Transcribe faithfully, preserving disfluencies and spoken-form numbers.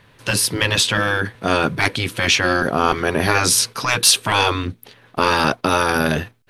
this minister, uh, Becky Fisher, um, and it has clips from uh, uh,